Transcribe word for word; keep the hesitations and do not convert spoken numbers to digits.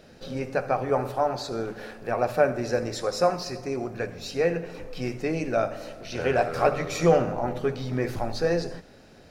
qui est apparu en France euh, vers la fin des années soixante, c'était Au-delà du ciel, qui était la, je dirais, la traduction entre guillemets française